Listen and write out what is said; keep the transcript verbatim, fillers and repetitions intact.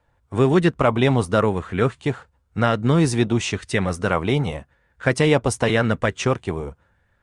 выводит проблему здоровых легких на одной из ведущих тем оздоровления, хотя я постоянно подчеркиваю,